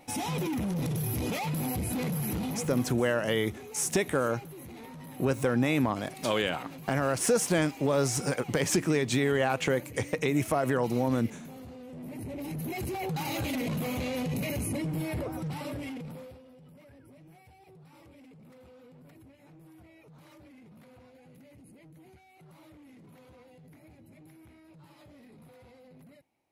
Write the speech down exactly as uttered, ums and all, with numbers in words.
them to wear a sticker with their name on it. Oh, yeah. And her assistant was basically a geriatric eighty-five-year-old woman.